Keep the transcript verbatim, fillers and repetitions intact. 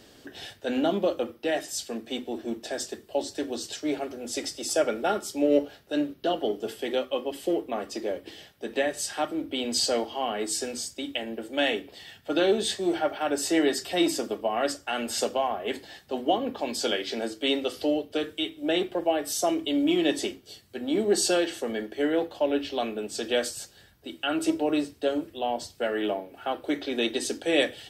The number of deaths from people who tested positive was three hundred sixty-seven. That's more than double the figure of a fortnight ago. The deaths haven't been so high since the end of May. For those who have had a serious case of the virus and survived, the one consolation has been the thought that it may provide some immunity. But new research from Imperial College London suggests the antibodies don't last very long. How quickly they disappear